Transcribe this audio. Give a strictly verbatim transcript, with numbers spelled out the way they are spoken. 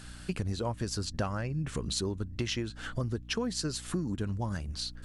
and his officers dined from silver dishes on the choicest food and wines.